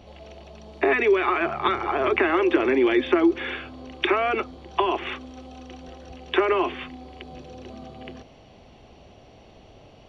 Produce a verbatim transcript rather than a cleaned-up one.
Anyway, I, I, okay, I'm done anyway, so turn off. Turn off.